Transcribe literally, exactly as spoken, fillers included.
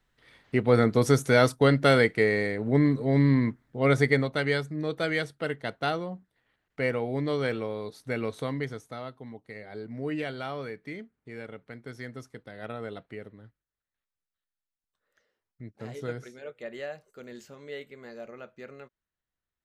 Y pues entonces te das cuenta de que un, un, ahora sí que no te habías, no te habías percatado, pero uno de los, de los zombies estaba como que al, muy al lado de ti y de repente sientes que te agarra de la pierna. Ay, lo Entonces, primero que haría con el zombie ahí que me agarró la pierna,